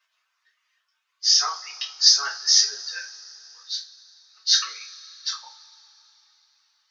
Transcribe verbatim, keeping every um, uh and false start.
Something inside the cylinder was unscrewing the top.